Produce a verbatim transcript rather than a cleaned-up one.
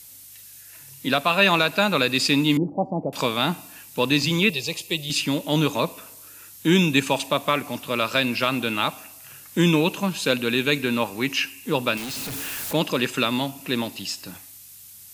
Il apparaît en latin dans la décennie mille trois cent quatre-vingts pour désigner des expéditions en Europe, une des forces papales contre la reine Jeanne de Naples, une autre, celle de l'évêque de Norwich, Urbaniste, contre les flamands clémentistes.